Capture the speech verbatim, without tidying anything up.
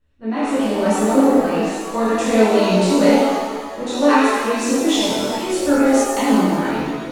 The Mexican was no place or the trail leading to it, which lacked a sufficient for his purpose and mine.